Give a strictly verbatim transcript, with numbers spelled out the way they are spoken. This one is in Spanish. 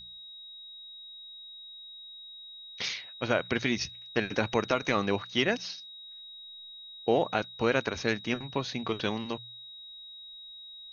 O sea, ¿preferís teletransportarte a donde vos quieras o a- poder atrasar el tiempo cinco segundos?